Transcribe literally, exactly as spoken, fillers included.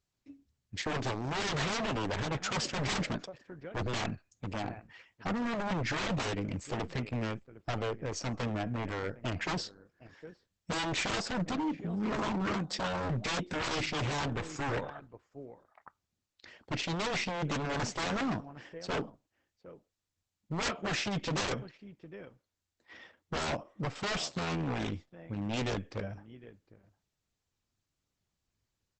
She wants to live handedly, but how to trust her judgment. Again, again. How to learn to enjoy dating instead of thinking of, of it as something that made her anxious. And she also didn't really want to date the way she had before. But she knew she didn't want to stay alone. So, what was she to do? Well, the first thing we, we needed to